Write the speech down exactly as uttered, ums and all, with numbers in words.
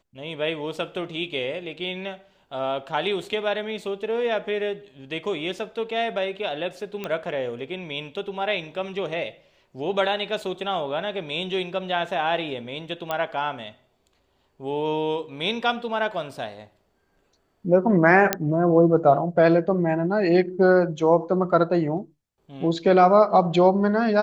नहीं भाई, वो सब तो ठीक है, लेकिन अ, खाली उसके बारे में ही सोच रहे हो या फिर देखो ये सब तो क्या है भाई कि अलग से तुम रख रहे हो, लेकिन मेन तो तुम्हारा इनकम जो है वो बढ़ाने का सोचना होगा ना, कि मेन जो इनकम जहाँ से आ रही है, मेन जो तुम्हारा काम है, वो मेन काम तुम्हारा कौन सा है? देखो मैं मैं वही बता रहा हूँ। पहले तो मैंने ना एक जॉब तो मैं करता ही हूँ, हम्म। उसके अलावा अब जॉब में ना यार